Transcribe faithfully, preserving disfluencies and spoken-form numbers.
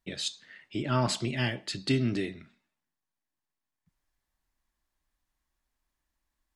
He asked me out to Din Din.